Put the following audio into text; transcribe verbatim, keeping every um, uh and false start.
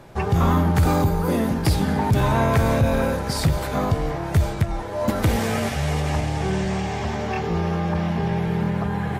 I'm going to Mexico.